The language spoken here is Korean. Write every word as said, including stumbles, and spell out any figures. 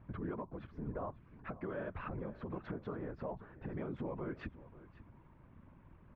돌려받고 싶습니다. 학교의 방역 소독 철저히 해서 대면 수업을 집